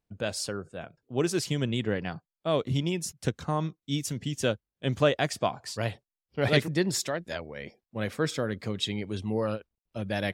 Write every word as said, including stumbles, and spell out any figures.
best serve them. What does this human need right now? Oh, he needs to come eat some pizza and play Xbox. Right. Right. Like, it didn't start that way. When I first started coaching, it was more of that